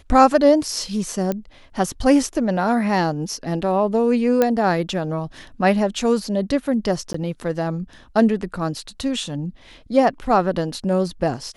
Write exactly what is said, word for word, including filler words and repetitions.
"Providence," he said, "has placed them in our hands, and although you and I, General, might have chosen a different destiny for them under the Constitution, yet Providence knows best.